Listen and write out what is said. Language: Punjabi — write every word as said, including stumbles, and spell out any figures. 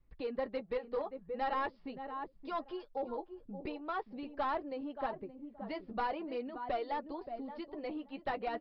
ਕੇਂਦਰ ਦੇ ਬਿੱਲ ਤੋਂ ਨਾਰਾਜ਼ ਸੀ ਕਿਉਂਕਿ ਉਹ ਬੀਮਾ ਸਵੀਕਾਰ ਨਹੀਂ ਕਰਦੇ, ਜਿਸ ਬਾਰੇ ਮੈਨੂੰ ਪਹਿਲਾਂ ਤੋਂ ਸੂਚਿਤ ਨਹੀਂ ਕੀਤਾ ਗਿਆ